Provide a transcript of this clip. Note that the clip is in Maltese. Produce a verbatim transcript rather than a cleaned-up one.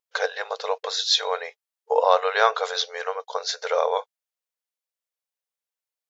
kelliema tal-Oppożizzjoni u qalu li anke fi żmienhom ikkonsidrawha.